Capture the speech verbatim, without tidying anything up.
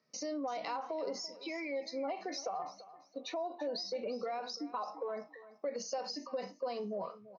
reason why Apple is superior to Microsoft. The troll posted and grabbed some popcorn for the subsequent flame war.